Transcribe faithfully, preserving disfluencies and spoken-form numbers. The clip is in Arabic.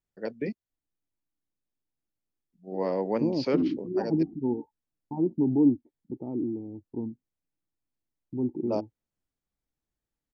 الحاجات دي وويند اه في سيرف في والحاجات واحد دي. اسمه واحد اسمه بولت بتاع الفرونت. بولت ايه لا، ده؟